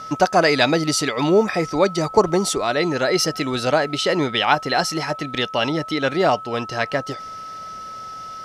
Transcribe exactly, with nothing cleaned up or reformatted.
انتقل إلى مجلس العموم حيث وجه كوربين سؤالين لرئيسة الوزراء بشأن مبيعات الأسلحة البريطانية إلى الرياض وانتهاكات